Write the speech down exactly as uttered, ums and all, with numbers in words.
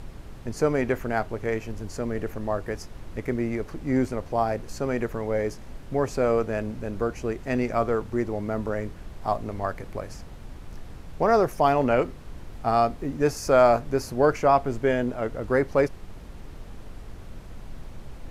in so many different applications, in so many different markets. It can be used and applied so many different ways, more so than, than virtually any other breathable membrane out in the marketplace. One other final note, uh, this, uh, this workshop has been a, a great place